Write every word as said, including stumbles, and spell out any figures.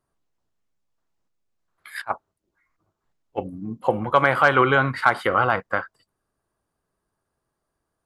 ครับผมผมก็ไม่ค่อยรู้เรื่องชาเขียวเท่าไหร่แต่